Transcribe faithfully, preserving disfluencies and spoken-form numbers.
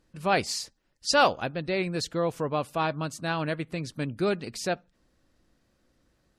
Advice. So, I've been dating this girl for about five months now, and everything's been good except